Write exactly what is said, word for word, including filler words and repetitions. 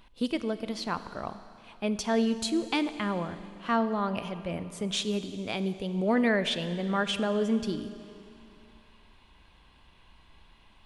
He could look at a shop girl and tell you to an hour how long it had been since she had eaten anything more nourishing than marshmallows and tea.